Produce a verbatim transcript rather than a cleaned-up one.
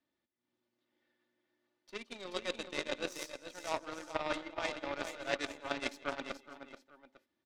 Taking a look at the data, this turned out really well. You might notice that I didn't run the experiment, experiment, experiment.